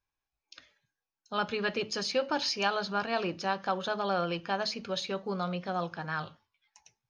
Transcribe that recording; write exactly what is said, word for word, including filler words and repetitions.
La privatització parcial es va realitzar a causa de la delicada situació econòmica del canal.